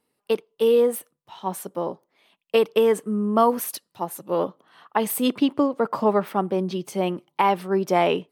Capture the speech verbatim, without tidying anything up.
It is possible. It is most possible. I see people recover from binge eating every day.